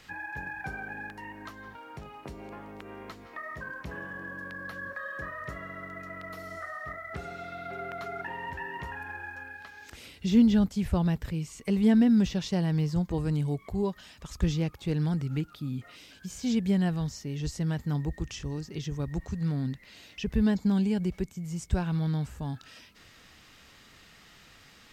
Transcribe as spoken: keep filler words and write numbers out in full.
J'ai une gentille formatrice. Elle vient même me chercher à la maison pour venir au cours parce que j'ai actuellement des béquilles. Ici, j'ai bien avancé. Je sais maintenant beaucoup de choses et je vois beaucoup de monde. Je peux maintenant lire des petites histoires à mon enfant.